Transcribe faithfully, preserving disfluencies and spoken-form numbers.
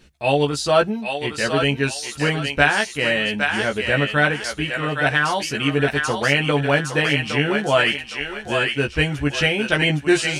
all of a sudden, all of it, a sudden everything just swings everything back, just swings and back you have a Democratic have Speaker a Democratic of the House, and even if it's a random Wednesday in June, like, the, the things would change. I mean, this is